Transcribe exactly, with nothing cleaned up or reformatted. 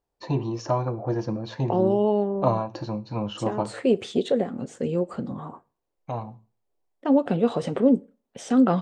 脆皮烧肉或者什么脆皮啊、哦，这种这种说加法。脆皮这两个字也有可能哈、嗯，但我感觉好像不用香港。